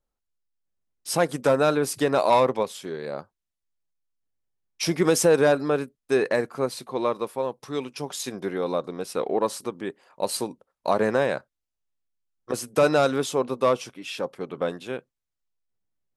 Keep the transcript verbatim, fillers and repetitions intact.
Sanki Dani Alves gene ağır basıyor ya. Çünkü mesela Real Madrid'de El Clasico'larda falan Puyol'u çok sindiriyorlardı mesela. Orası da bir asıl arena ya. Mesela Dani Alves orada daha çok iş yapıyordu bence.